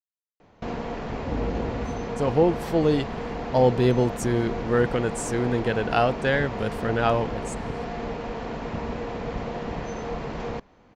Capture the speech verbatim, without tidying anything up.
So hopefully I'll be able to work on it soon and get it out there, but for now it's